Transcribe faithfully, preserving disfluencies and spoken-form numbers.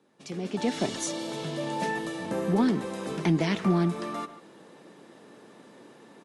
to make a difference. One, and that one